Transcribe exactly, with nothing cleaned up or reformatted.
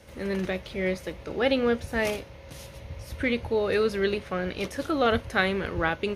And then back here is like the wedding website. It's pretty cool. It was really fun. It took a lot of time wrapping